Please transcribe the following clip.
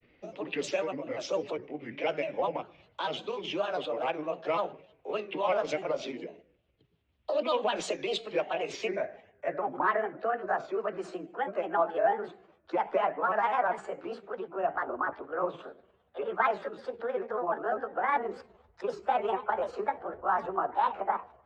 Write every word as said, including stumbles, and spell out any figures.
porque sendo a convenção foi publicada em Roma às doze horas, horário local, oito horas em Brasília. O novo arcebispo de Aparecida é Dom Mário Antônio da Silva, de cinquenta e nove anos, que até agora era arcebispo de Cuiabá, no Mato Grosso. Ele vai substituir Dom Orlando Branes, que esteve em Aparecida por quase uma década,